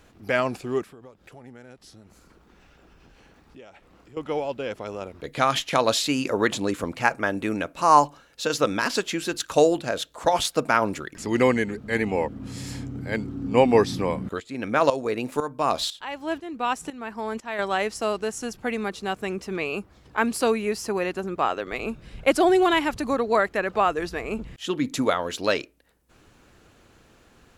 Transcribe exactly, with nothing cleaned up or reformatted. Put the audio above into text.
bound through it for about twenty minutes. And yeah, he'll go all day if I let him. Bikash Chalasi, originally from Kathmandu, Nepal, says the Massachusetts cold has crossed the boundary. So we don't need it anymore. And no more snow. Christina Mello waiting for a bus. I've lived in Boston my whole entire life, so this is pretty much nothing to me. I'm so used to it, it doesn't bother me. It's only when I have to go to work that it bothers me. She'll be two hours late.